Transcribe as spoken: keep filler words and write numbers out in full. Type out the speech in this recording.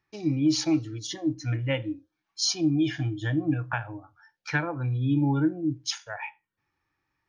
sin n yisandwičen n tmellalin, sin n yifenǧalen n lqahwa, kraḍ n yimuren n tteffaḥ.